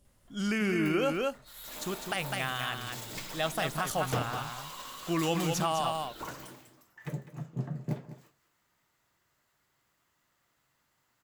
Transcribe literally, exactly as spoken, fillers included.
หรือชุดแต่งงานแล้วใส่ผ้าขาวม้ากูรู้ว่ามึงชอบ